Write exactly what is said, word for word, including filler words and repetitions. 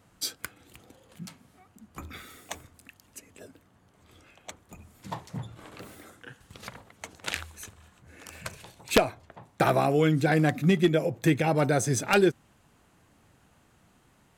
Tja, da war wohl ein kleiner Knick in der Optik, aber das ist alles.